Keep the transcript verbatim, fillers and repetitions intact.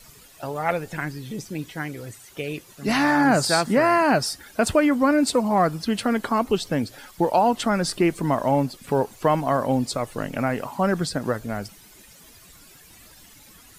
a lot of the times it's just me trying to escape from yes, my own suffering. Yes, that's why you're running so hard. That's why you're trying to accomplish things. We're all trying to escape from our own for, from our own suffering, and I one hundred percent recognize it.